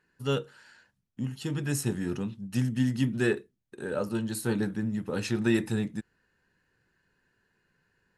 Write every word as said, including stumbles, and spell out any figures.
da ülkemi de seviyorum. Dil bilgim de e, az önce söylediğim gibi aşırı da yetenekli.